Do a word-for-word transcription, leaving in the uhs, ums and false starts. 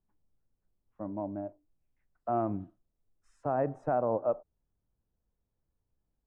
for a moment. Um, side saddle up